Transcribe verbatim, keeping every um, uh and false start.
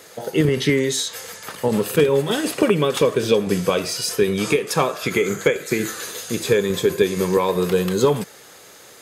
images on the film, and it's pretty much like a zombie basis thing. You get touched, you get infected, you turn into a demon rather than a zombie.